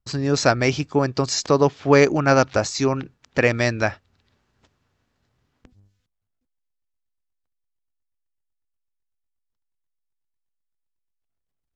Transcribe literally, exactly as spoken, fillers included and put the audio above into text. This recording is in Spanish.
Unidos a México, entonces todo fue una adaptación tremenda.